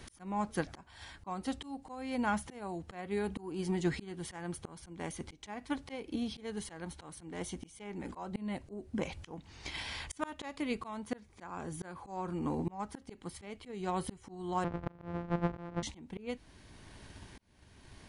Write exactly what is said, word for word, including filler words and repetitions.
Samo ocrta. Koncertu koji je nastajao u periodu između hiljadu sedamsto osamdeset četvrte. i hiljadu sedamsto osamdeset sedme. godine u Beču. Sva četiri koncerta za hornu Mozart je posvetio Jozefu Lojzničkom prijatelju